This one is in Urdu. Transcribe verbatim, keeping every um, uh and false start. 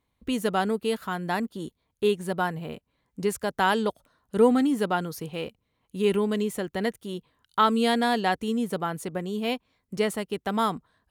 یورپی زبانوں کے خاندان کی ایک زبان ہے جس کا تعلق رومنی زبانوں سے ہے یہ رومنی سلطنت کی عامیانہ لاطینی زبان سے بنی ہے جیسا کہ تمام